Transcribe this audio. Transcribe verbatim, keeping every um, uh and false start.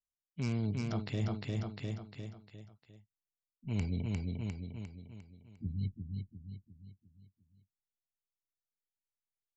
Mm, okay, okay, okay, okay, okay, okay. Mhm, mhm, mhm, mhm, mhm, mhm, mhm, mhm, mhm.